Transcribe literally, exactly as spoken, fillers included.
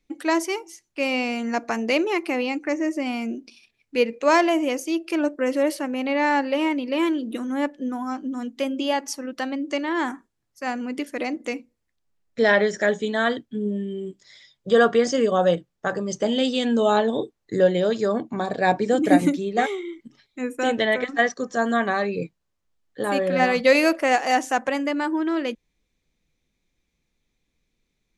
clases que en la pandemia, que habían clases en virtuales y así, que los profesores también era lean y lean y yo no, no, no entendía absolutamente nada. O sea, es muy diferente. Claro, es que al final mm, yo lo pienso y digo, a ver, para que me estén leyendo algo, lo leo yo más rápido, tranquila, sin tener que Exacto. estar escuchando a nadie, la Sí, claro, verdad. yo digo que hasta aprende más uno leyendo.